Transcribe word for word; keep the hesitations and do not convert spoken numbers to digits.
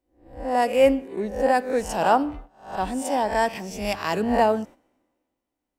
하긴 울트라쿨처럼 저 한채아가 당신의 아름다운